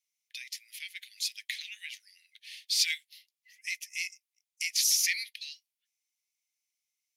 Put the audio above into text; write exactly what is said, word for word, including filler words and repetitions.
updating the favicon, so the colour is wrong. So it, it it's simple,